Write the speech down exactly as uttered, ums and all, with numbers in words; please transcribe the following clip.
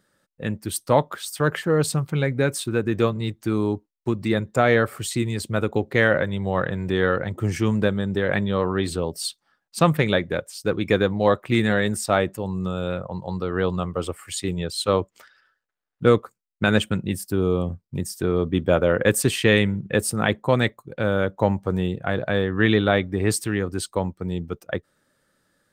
into stock structure or something like that, so that they don't need to put the entire Fresenius Medical Care anymore in there and consume them in their annual results. Something like that, so that we get a more cleaner insight on uh, on on the real numbers of Fresenius. So, look, management needs to needs to be better. It's a shame. It's an iconic uh, company. I I really like the history of this company, but I